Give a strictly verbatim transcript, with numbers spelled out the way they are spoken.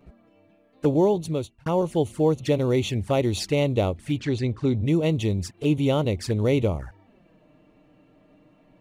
The world's most powerful fourth-generation fighter's standout features include new engines, avionics and radar.